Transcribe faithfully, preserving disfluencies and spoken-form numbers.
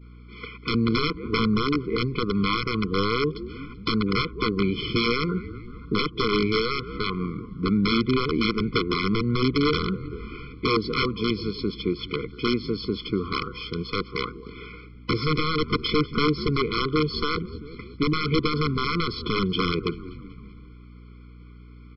And yet we move into the modern world, and what do we hear? What do we hear from the media, even the Roman media, is, oh, Jesus is too strict, Jesus is too harsh, and so forth. Isn't that what the chief priests and the elders said? You know, he doesn't want us to enjoy the